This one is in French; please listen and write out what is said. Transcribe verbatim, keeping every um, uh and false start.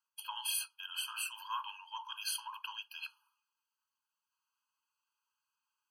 est le seul souverain dont nous reconnaissons l'autorité.